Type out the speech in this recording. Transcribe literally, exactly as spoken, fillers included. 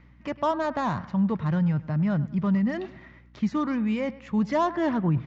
꽤 뻔하다 정도 발언이었다면 이번에는 기소를 위해 조작을 하고 있다.